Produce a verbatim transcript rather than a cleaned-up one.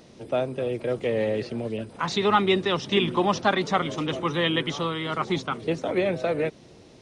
Creo que hicimos bien. Ha sido un ambiente hostil. ¿Cómo está Richarlison después del episodio racista? Sí, está bien, está bien.